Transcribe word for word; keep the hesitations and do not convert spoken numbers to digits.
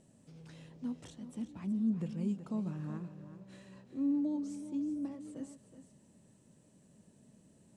No přece, paní Drejková, musíme se